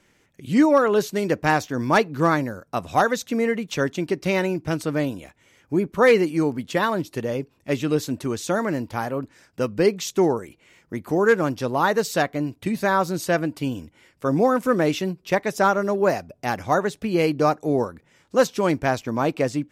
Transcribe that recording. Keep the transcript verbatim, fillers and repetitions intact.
You are listening to Pastor Mike Greiner of Harvest Community Church in Kittanning, Pennsylvania. We pray that you will be challenged today as you listen to a sermon entitled The Big Story, recorded on July the second, two thousand seventeen. For more information, check us out on the web at harvest p a dot org. Let's join Pastor Mike as he